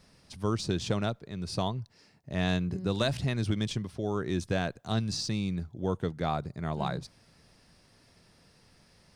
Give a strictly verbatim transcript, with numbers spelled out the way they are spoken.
verse has shown up in the song. And mm-hmm. the left hand, as we mentioned before, is that unseen work of God in our lives.